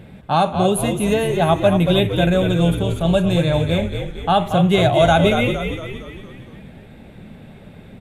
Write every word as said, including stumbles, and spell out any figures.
आप बहुत सी चीजें यहाँ पर निगलेक्ट कर रहे होंगे दोस्तों, समझ नहीं रहे होंगे, आप समझिए। और अभी भी